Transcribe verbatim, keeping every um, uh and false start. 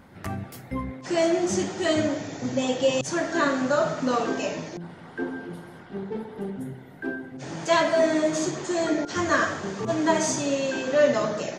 큰 스푼 네 개, 설탕도 넣을게. 작은 스푼 하나, 폰다시를 넣을게.